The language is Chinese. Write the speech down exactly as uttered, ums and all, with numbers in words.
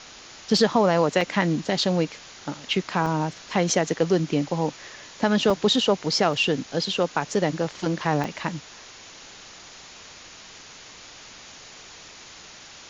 这是后来我在看在圣维啊去看看一下这个论点过后，他们说不是说不孝顺，而是说把这两个分开来看。